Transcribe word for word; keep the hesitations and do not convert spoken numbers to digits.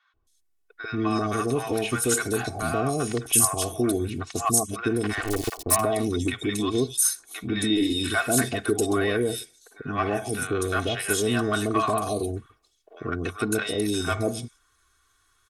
المهرجانات اه في شوية حاجات بحبها، بس مش على طول، مش بسمعها كده، مش هو بتشبعني وبتجيب لي بص، بتجيب لي خنقة كده جوايا، إن واحد ما بيعرفش يغني عمال يجعر و- ويرتب لك أي هبد.